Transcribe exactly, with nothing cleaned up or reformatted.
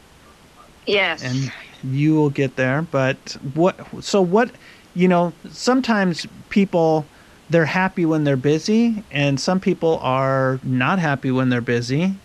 Yes. And you will get there. But what, so what, you know, sometimes people, they're happy when they're busy, and some people are not happy when they're busy.